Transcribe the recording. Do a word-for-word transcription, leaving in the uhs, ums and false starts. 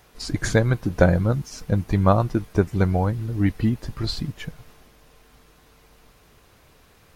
He examined the diamonds and demanded that Lemoine repeat the procedure.